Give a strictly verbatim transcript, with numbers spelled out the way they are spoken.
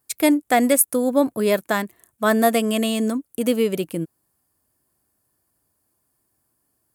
തക്ഷകൻ തന്റെ സ്തൂപം ഉയർത്താൻ വന്നതെങ്ങനെയെന്നും ഇത് വിവരിക്കുന്നു.